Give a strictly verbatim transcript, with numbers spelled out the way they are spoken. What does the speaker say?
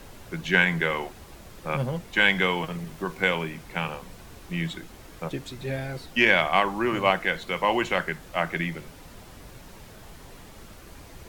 the Django, uh, uh-huh. Django and Grappelli kind of music. Uh, Gypsy jazz. Yeah, I really uh-huh. like that stuff. I wish I could I could even